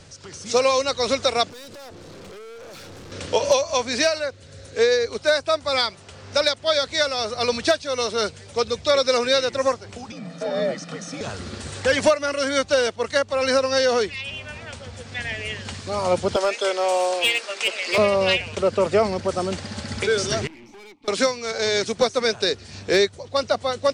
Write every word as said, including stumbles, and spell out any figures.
Solo una consulta rapidita. O, o, oficiales, eh, ustedes están para darle apoyo aquí a los, a los muchachos, los eh, conductores de las unidades de transporte. Un informe especial. ¿Qué informes han recibido ustedes? ¿Por qué se paralizaron ellos hoy? Ahí vamos a consultar a ver. No, supuestamente no. No, por extorsión, supuestamente. Sí, ¿verdad? Extorsión, eh, supuestamente. Eh, ¿cuántas, cuántas